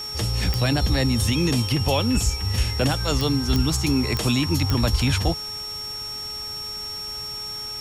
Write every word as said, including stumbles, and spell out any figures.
Vorhin hatten wir ja die singenden Gibbons. Dann hatten wir so einen, so einen lustigen Kollegen-Diplomatierspruch.